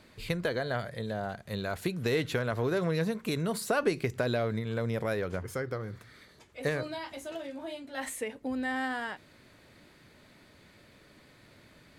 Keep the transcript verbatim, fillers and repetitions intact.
Gente acá en la, en, la, en la F I C, de hecho, en la Facultad de Comunicación, que no sabe que está la, la Uniradio acá. Exactamente. Es eh. una, eso lo vimos hoy en clase, una...